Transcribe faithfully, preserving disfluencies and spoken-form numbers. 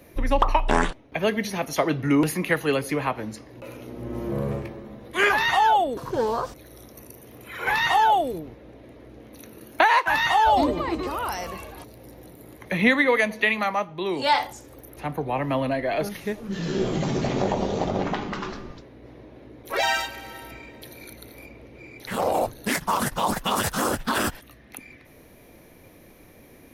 The results pop. I feel like we just have to start with blue. Listen carefully, let's see what happens. Oh! Cool. Oh! Oh! Oh my god. Here we go again, staining my mouth blue. Yes. Time for watermelon, I guess. Okay.